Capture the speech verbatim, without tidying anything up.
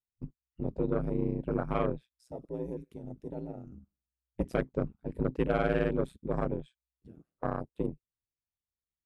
Nosotros dos ahí relajados. Sapo es el que no tira la... Exacto, el que no tira eh, los, los aros. Ya. Ah, sí.